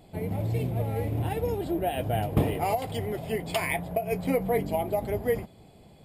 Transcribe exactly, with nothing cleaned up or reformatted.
Hey, what was all that about then? Oh, I'll give him a few taps, but two or three times I could have really...